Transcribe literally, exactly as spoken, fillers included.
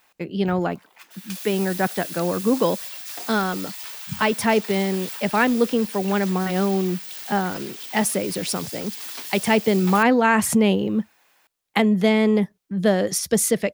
you know, like Bing or DuckDuckGo or Google, um, I type in, if I'm looking for one of my own um, essays or something, I type in my last name and then the specific